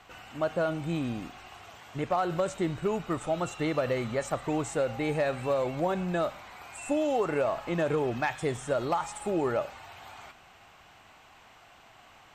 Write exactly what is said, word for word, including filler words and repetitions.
Matangi. Nepal must improve performance day by day. Yes, of course, uh, they have uh, won uh, four uh, in a row matches, uh, last four. Uh,